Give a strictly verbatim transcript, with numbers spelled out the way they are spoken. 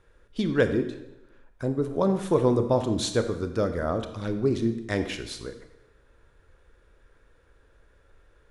He read it, and with one foot on the bottom step of the dugout, I waited anxiously.